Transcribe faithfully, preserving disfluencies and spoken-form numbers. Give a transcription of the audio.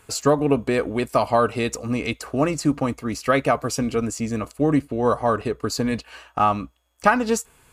struggled a bit with the hard hits, only a twenty-two point three strikeout percentage on the season, a forty-four hard hit percentage. Um, kind of just